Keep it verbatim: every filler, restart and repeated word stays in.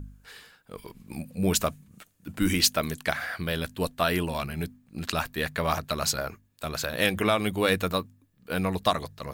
muista pyhistä, mitkä meille tuottaa iloa, niin nyt, nyt lähti ehkä vähän tällaiseen, tällaiseen. En kyllä niin kuin, ei tätä, en ollut tarkoittanut,